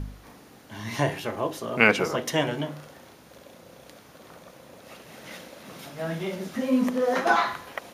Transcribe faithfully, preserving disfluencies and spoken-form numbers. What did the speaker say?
I sure hope so. Yeah, sure. It's like ten, isn't it? I gotta get his pins there.